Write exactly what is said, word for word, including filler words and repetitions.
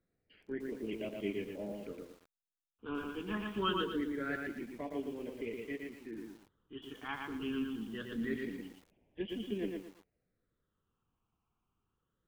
frequently updated also. Uh, the next one that we've got that you probably want to pay attention to is the acronyms and definitions. This is an